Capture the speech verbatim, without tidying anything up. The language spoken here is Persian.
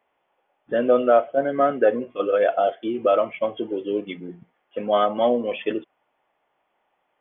زندان رفتن من در این سال‌های اخیر برام شانس بزرگی بود که معما و مشکل